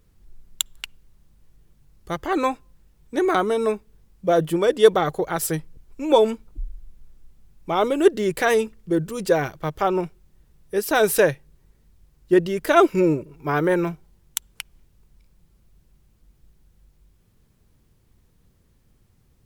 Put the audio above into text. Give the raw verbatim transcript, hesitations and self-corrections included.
Papa no ne maame no ba dwumadie baako ase. Mmom, maame no dii kan beduru gya papa no. Esan sɛ yedi kan hu maame no.